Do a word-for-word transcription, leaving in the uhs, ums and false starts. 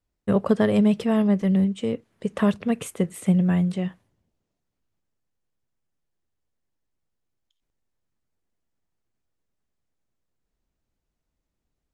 Ve o kadar emek vermeden önce bir tartmak istedi seni bence.